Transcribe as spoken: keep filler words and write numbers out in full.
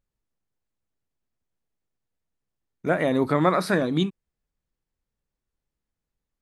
لا يعني وكمان اصلا يعني مين